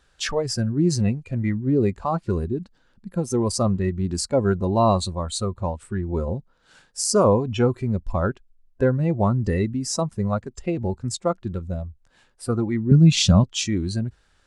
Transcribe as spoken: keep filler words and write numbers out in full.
Choice and reasoning can be really calculated, because there will someday be discovered the laws of our so-called free will. So, joking apart, there may one day be something like a table constructed of them, so that we really shall choose and